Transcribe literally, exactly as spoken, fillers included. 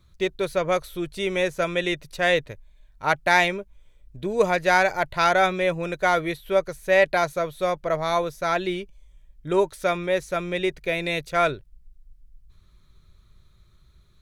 व्यक्तित्वसभक सूचीमे सम्मिलित छथि आ टाइम, दू हजार अठारहमे हुनका विश्वक सएटा सबसँ प्रभावशाली लोकसभमे सम्मिलित कयने छल।